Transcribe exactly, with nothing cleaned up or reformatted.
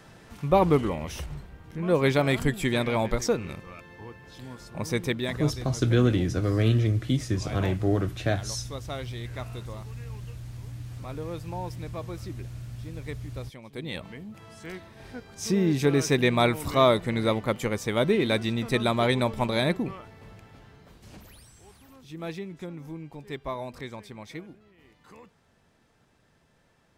Barbe Blanche, je n'aurais jamais cru que tu viendrais en personne. On s'était bien gardé. Those possibilities of arranging pieces on a board of chess. Alors sois sage et écarte-toi. Malheureusement, ce n'est pas possible. J'ai une réputation à tenir. Si je laissais les malfrats que nous avons capturés s'évader, la dignité de la marine en prendrait un coup. J'imagine que vous ne comptez pas rentrer gentiment chez vous.